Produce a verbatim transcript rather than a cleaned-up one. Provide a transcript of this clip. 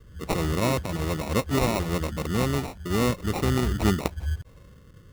التغيرات على وضع رأيه على وضع برنامج ورسالة جملة.